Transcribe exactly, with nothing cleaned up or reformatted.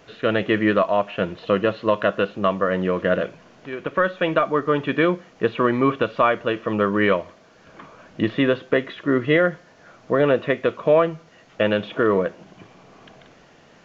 It's going to give you the options. So just look at this number and you'll get it. The first thing that we're going to do is to remove the side plate from the reel. You see this big screw here? We're going to take the coin and then screw it.